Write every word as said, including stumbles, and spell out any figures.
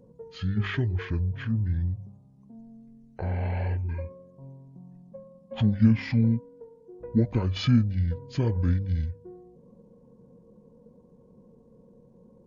及圣神之名，阿们。主耶稣，我感谢你，赞美你。